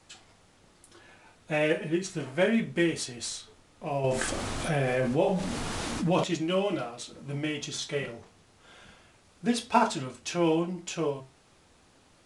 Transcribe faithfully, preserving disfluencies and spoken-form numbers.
Uh, it's the very basis of uh, what, what is known as the major scale. This pattern of tone, tone,